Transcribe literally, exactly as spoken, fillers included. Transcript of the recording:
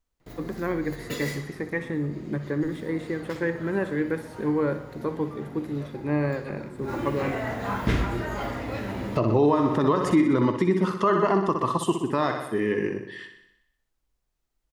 تطبيق العمل بيبقى في السكاشن في سكاشن ما بتعملش أي شيء، مش عارف أي منهج غير بس هو تطبق الكود اللي خدناه في المحاضرة يعني. طب هو انت دلوقتي لما بتيجي تختار بقى انت التخصص بتاعك في